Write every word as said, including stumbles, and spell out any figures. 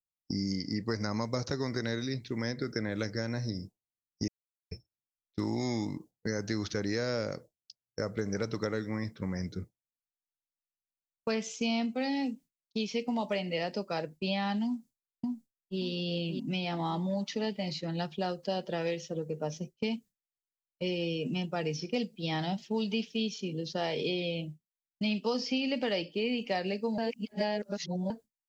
Y, y pues nada más basta con tener el instrumento, tener las ganas y, y tú eh, te gustaría aprender a tocar algún instrumento. Pues siempre quise como aprender a tocar piano y me llamaba mucho la atención la flauta traversa. Lo que pasa es que eh, me parece que el piano es full difícil, o sea, eh, no es imposible, pero hay que dedicarle como